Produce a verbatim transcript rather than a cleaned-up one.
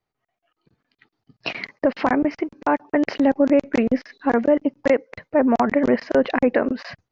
The pharmacy department's laboratories are well equipped by modern research items.